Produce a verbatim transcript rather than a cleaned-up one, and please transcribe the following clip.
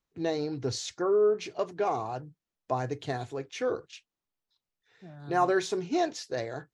nicknamed the Scourge of God by the Catholic Church. Uh, now, there's some hints there